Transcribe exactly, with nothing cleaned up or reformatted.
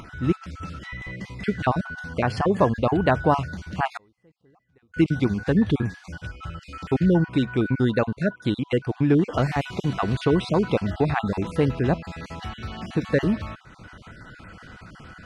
Lý. Trước đó, cả sáu vòng đấu đã qua, hai team dùng tấn trường. Thủ môn Kỳ Cựu người Đồng Tháp chỉ để thủng lưới ở hai trong tổng số sáu trận của Hà Nội Fan Club. Thực tế,